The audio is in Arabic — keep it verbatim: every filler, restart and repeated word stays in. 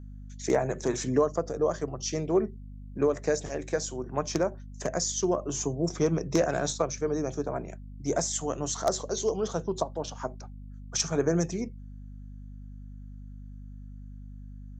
في يعني في اللي هو الفتره اللي هو اخر ماتشين دول اللي هو الكاس نهائي الكاس والماتش ده في اسوء ظروف دي. انا اصلا مش فاهم دي ألفين وثمانية دي اسوء نسخه اسوء, أسوأ نسخه ألفين وتسعتاشر حتى بشوفها لريال مدريد